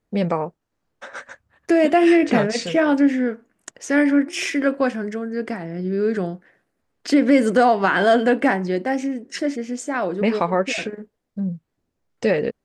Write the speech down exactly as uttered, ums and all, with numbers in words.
面包对，但是感觉这想吃。样就是，虽然说吃的过程中就感觉就有一种这辈子都要完了的感觉，但是确实是下午就没好会有点困。好吃。嗯，对对。